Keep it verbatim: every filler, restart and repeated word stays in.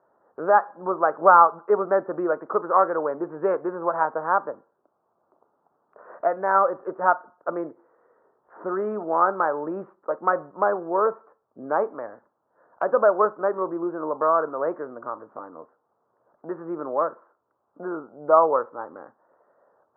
that was like, wow, it was meant to be. Like, the Clippers are going to win. This is it. This is what has to happen. And now it's it's happened. I mean, three one, my least, like my my worst nightmare. I thought my worst nightmare would be losing to LeBron and the Lakers in the conference finals. This is even worse. This is the worst nightmare.